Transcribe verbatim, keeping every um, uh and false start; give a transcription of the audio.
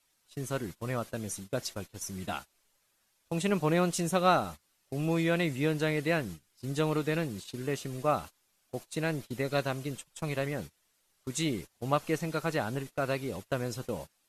친서를 보내왔다면서 이같이 밝혔습니다. 통신은 보내온 친서가 국무위원회 위원장에 대한 진정으로 되는 신뢰심과 복진한 기대가 담긴 초청이라면 굳이 고맙게 생각하지 않을 까닭이 없다면서도